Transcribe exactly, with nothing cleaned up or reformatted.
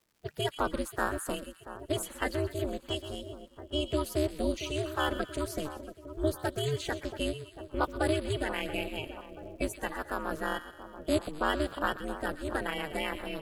کے قبرستان سے اس حجم کی مٹی کی اینٹوں سے دو شیر خوار بچوں سے مستطیل شکل کے مقبرے بھی بنائے گئے ہیں۔ اس طرح کا مزار ایک بالغ آدمی کا بھی بنایا گیا ہے۔